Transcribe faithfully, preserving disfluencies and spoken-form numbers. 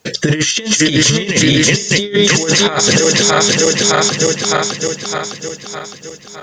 The Dushinsky community is steered towards hospice.